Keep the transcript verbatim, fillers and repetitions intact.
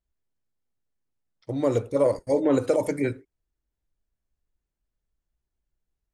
هم اللي ابتدعوا هم اللي ابتدعوا فكره.